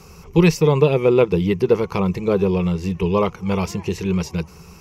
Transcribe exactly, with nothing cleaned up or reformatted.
Bu restoranda əvvəllər də yeddi dəfə karantin qaydalarına zidd olaraq mərasim keçirilməsinə